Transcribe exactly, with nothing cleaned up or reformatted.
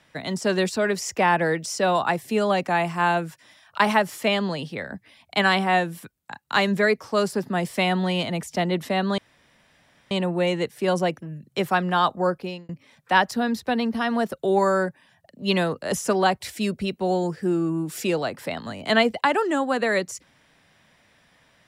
And so they're sort of scattered. So I feel like I have I have family here, and I have I'm very close with my family and extended family in a way that feels like if I'm not working, that's who I'm spending time with, or, you know, a select few people who feel like family. And I I don't know whether it's